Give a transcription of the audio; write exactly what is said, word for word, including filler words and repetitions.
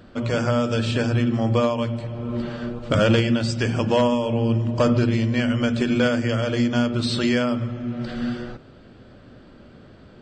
كهذا الشهر المبارك فعلينا استحضار قدر نعمة الله علينا بالصيام